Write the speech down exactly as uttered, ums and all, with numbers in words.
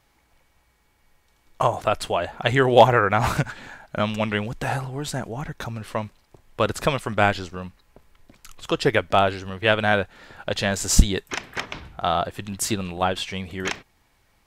Oh, that's why. I hear water now. And I'm wondering, what the hell, where's that water coming from? But it's coming from Baj's room. Let's go check out Baj's room if you haven't had a, a chance to see it. Uh, if you didn't see it on the live stream, hear it.